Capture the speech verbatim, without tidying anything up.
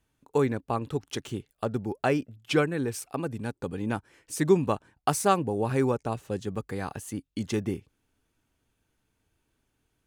ꯑꯣꯏꯅ ꯄꯥꯡꯊꯣꯛꯆꯈꯤ ꯑꯗꯨꯕꯨ ꯑꯩ ꯖꯔꯅꯦꯂꯤꯁꯠ ꯑꯃꯗꯤ ꯅꯠꯇꯕꯅꯤꯅ ꯁꯤꯒꯨꯝꯕ ꯑꯁꯥꯡꯕ ꯋꯥꯍꯩ ꯋꯥꯇꯥ ꯐꯖꯕ ꯀꯌꯥ ꯑꯁꯤ ꯏꯖꯗꯦ꯫